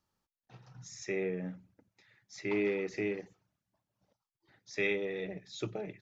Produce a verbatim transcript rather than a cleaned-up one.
Sí, sí, sí, sí, súper,